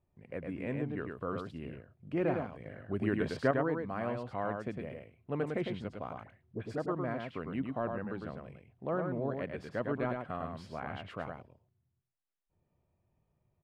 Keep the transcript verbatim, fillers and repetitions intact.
At the end of your first year, get out there with your Discover It Miles card today. Limitations apply. Discover match for new card members only. Learn more at discover dot com slash travel.